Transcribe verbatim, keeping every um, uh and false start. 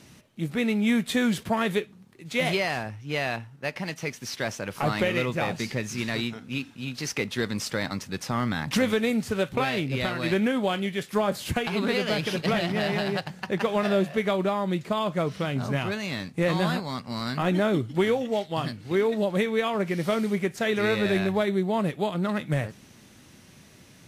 You've been in U two's private jet. Yeah, yeah. That kind of takes the stress out of flying a little bit because, you know, you, you, you just get driven straight onto the tarmac. Driven into the plane, where, yeah, apparently. Where, the new one, you just drive straight oh, into really? the back of the plane. Yeah, yeah, yeah. They've got one of those big old army cargo planes oh, now. brilliant. Yeah, oh, no, I want one. I know. We all want one. We all want one. Here we are again. If only we could tailor yeah. everything the way we want it. What a nightmare.